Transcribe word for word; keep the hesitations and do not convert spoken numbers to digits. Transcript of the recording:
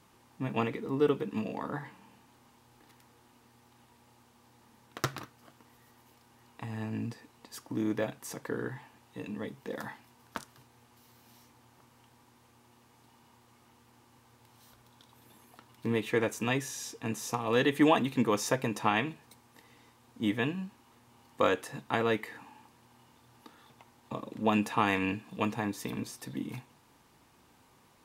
Might want to get a little bit more. And just glue that sucker in right there. You make sure that's nice and solid. If you want, you can go a second time even, but I like uh, one time, one time seems to be